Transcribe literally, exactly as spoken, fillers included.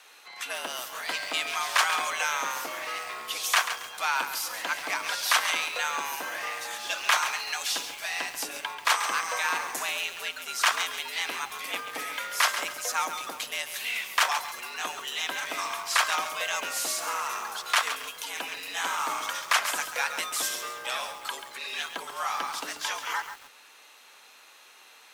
In my roll on, kicks up the box, I got my chain on. Lil' mama know she bad to the bone. I got away with these women and my pimpin'. Stick talking cliff, walk with no limit. Start with a massage, then we can menage. Cause I got that two-door coupe in the garage. Let your heart